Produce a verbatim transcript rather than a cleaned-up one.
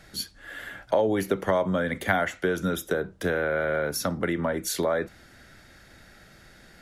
Always the problem in a cash business that uh, somebody might slide.